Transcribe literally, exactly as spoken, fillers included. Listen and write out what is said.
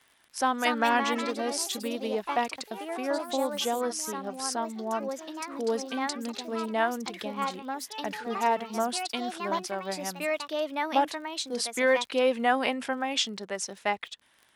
Some imagined this to be the effect of fearful jealousy of someone who was intimately known to Genji and who had most influence over him. But the spirit gave no information to this effect.